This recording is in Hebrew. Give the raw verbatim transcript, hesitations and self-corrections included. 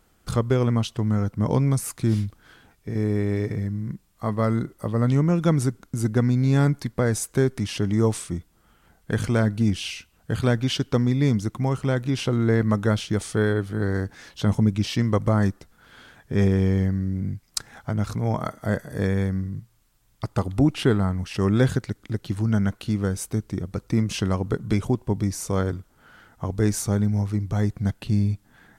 מתחבר למה שאת אומרת, מאוד מסכים. אבל, אבל אני אומר גם, זה, זה גם עניין טיפה אסתטי של יופי. איך להגיש. איך להגיש את המילים. זה כמו איך להגיש על מגש יפה שאנחנו מגישים בבית. אנחנו, התרבות שלנו שהולכת לכיוון הנקי והאסתטי, הבתים של הרבה, בייחוד פה בישראל, הרבה ישראלים אוהבים בית נקי,